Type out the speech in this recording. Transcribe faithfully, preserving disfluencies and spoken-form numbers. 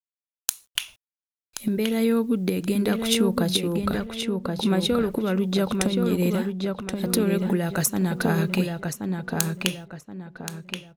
Embeera y'obudde egenda kukyukakyuka. Ku makya olukuba lujja kutonnyerera ate olw'eggulu akasana kaake.